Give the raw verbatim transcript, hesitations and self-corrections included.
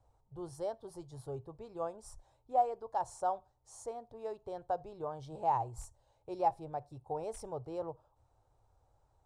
duzentos e dezoito bilhões, e a educação, cento e oitenta bilhões de reais. Ele afirma que, com esse modelo,